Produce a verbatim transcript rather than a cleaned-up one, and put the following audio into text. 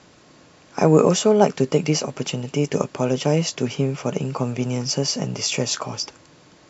I would also like to take this opportunity to apologise to him for the inconveniences and distress caused